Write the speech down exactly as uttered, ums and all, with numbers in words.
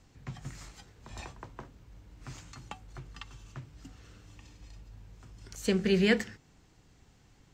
Всем привет!